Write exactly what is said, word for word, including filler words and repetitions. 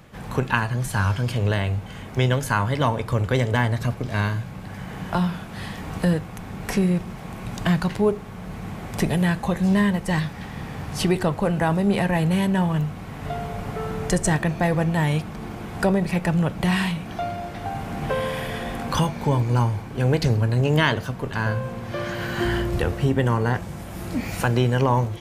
คุณอาทั้งสาวทั้งแข็งแรงมีน้องสาวให้ลองอีกคนก็ยังได้นะครับคุณอาอ๋อเออคืออาก็พูดถึงอนาคตข้างหน้านะจ๊ะชีวิตของคนเราไม่มีอะไรแน่นอนจะจากกันไปวันไหนก็ไม่มีใครกำหนดได้ครอบครัวของเรายังไม่ถึงวันนั้นง่ายๆหรอกครับคุณอาเดี๋ยวพี่ไปนอนแล้วฝันดีนะลอง